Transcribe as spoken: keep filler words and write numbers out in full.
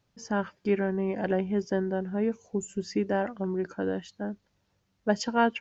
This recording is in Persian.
سختگیرانهای علیه زندانهای خصوصی در امریکا داشتند و چقدر